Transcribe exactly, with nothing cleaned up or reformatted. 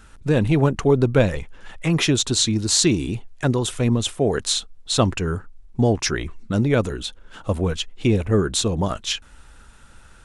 Then he went toward the bay, anxious to see the sea and those famous forts, Sumter, Moultrie, and the others, of which he had heard so much.